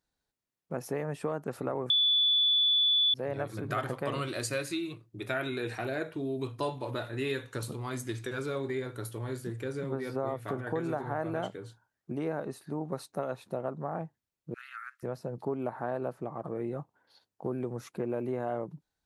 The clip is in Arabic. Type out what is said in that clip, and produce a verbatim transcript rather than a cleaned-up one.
بس هي مش وقت في الاول، زي يعني نفس انت عارف القانون الحكايه. الاساسي بتاع الحالات، وبتطبق بقى ديت كاستمايزد لكذا وديت كاستمايزد لكذا وديت ينفع بالظبط، فيها كذا لكل ودي ما ينفعلهاش حاله كذا. ليها اسلوب اشتغل اشتغل معاه. زي عندي مثلا كل حاله في العربيه، كل مشكله ليها